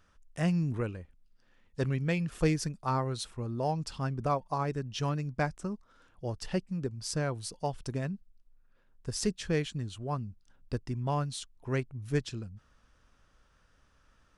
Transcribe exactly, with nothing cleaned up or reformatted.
angrily, then remained facing ours for a long time without either joining battle or taking themselves off again. The situation is one that demands great vigilance.